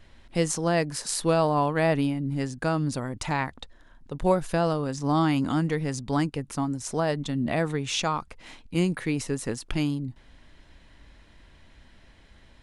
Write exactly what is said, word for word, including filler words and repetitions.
His legs swell already and his gums are attacked. The poor fellow is lying under his blankets on the sledge, and every shock increases his pain.